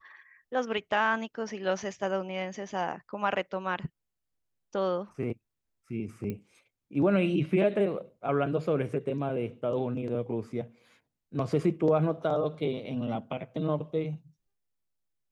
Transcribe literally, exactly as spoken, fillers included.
los británicos y los estadounidenses a como a retomar todo. Sí, sí, sí. Y bueno, y fíjate, hablando sobre ese tema de Estados Unidos, Rusia, no sé si tú has notado que en la parte norte